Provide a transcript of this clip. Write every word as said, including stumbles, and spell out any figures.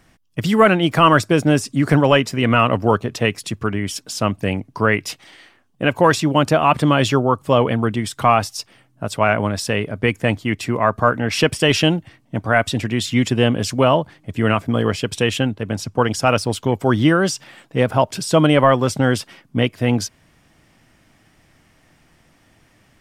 If you run an e-commerce business, you can relate to the amount of work it takes to produce something great. And of course, you want to optimize your workflow and reduce costs. That's why I want to say a big thank you to our partner, ShipStation, and perhaps introduce you to them as well. If you are not familiar with ShipStation, they've been supporting Side Hustle School for years. They have helped so many of our listeners make things